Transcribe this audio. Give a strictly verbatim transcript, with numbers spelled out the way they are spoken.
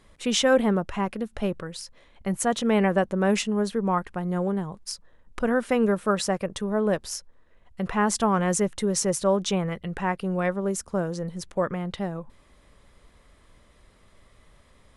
She showed him a packet of papers, in such a manner that the motion was remarked by no one else, put her finger for a second to her lips, and passed on as if to assist old Janet in packing Waverley's clothes in his portmanteau.